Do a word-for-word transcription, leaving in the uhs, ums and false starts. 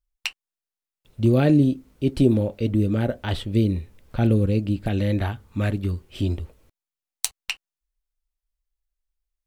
Diwali itimo e dwe mar Ashvin kaluwore gi kalenda mar Jo Hindu.